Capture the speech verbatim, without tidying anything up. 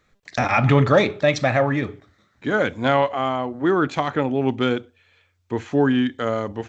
I'm doing great. Thanks, Matt. How are you? Good. Now, uh, we were talking a little bit before you uh, before